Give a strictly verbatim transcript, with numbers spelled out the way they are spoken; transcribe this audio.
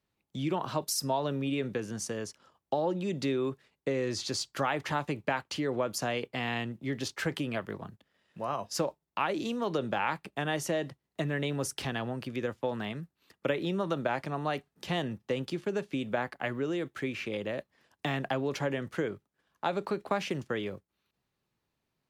You don't help small and medium businesses. All you do is just drive traffic back to your website and you're just tricking everyone. Wow. So I emailed them back and I said, and their name was Ken. I won't give you their full name, but I emailed them back and I'm like, Ken, thank you for the feedback. I really appreciate it. And I will try to improve. I have a quick question for you.